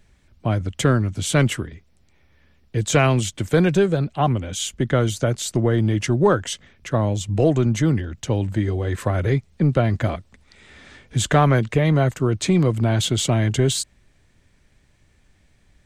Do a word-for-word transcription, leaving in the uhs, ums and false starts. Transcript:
by the turn of the century. It sounds definitive and ominous because that's the way nature works, Charles Bolden Junior told V O A Friday in Bangkok. His comment came after a team of NASA scientists